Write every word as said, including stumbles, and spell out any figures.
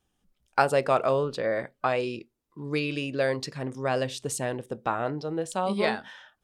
as I got older, I really learned to kind of relish the sound of the band on this album. Yeah.